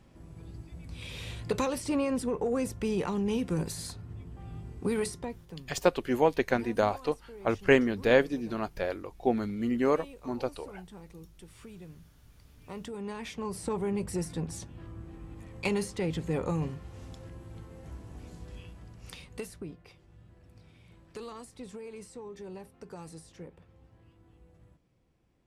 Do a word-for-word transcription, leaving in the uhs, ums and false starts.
The Palestinians will always be our neighbors. We respect them. È stato più volte candidato al premio David di Donatello come miglior montatore. And to a national sovereign existence in a state of their own. This week, the last Israeli soldier left the Gaza Strip.